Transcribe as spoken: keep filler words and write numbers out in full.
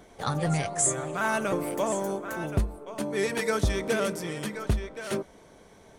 On the mix. My love, oh, baby girl, shake that thing.